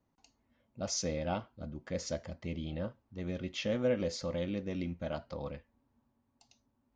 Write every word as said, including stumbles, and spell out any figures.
La sera, la duchessa Caterina deve ricevere le sorelle dell'imperatore.